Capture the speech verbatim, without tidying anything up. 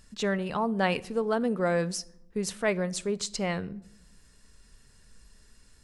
journey all night through the lemon groves whose fragrance reached him.